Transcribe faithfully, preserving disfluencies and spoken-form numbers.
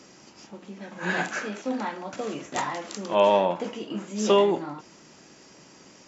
Okay, so my motto is that I have to oh. take it easy. So, and, uh,